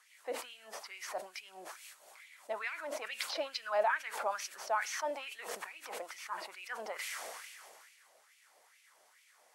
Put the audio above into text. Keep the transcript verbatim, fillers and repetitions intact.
fifteens to seventeens. Now, we are going to see a big change in the weather, as I promised at the start. Sunday looks very different to Saturday, doesn't it?